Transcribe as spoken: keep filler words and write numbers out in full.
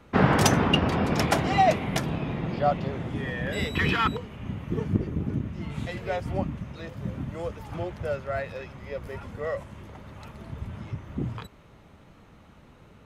Shot two. Yeah. yeah. Two shot. Hey, you guys want, you know what the smoke does, right? Uh, you get a baby girl.